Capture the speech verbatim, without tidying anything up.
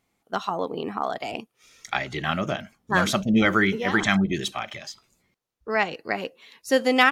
the Halloween holiday. I did not know that. Learn um, something new every yeah. every time we do this podcast. Right, right. So the